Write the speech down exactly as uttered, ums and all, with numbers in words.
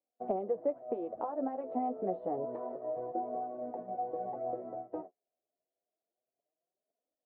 and a six-speed automatic transmission.